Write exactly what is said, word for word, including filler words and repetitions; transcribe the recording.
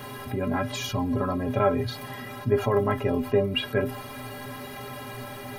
campionats són cronometrades, de forma que el temps per